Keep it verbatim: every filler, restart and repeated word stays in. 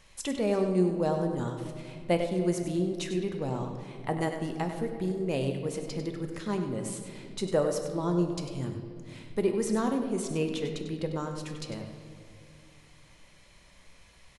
Mister Dale knew well enough that he was being treated well and that the effort being made was intended with kindness to those belonging to him, but it was not in his nature to be demonstrative.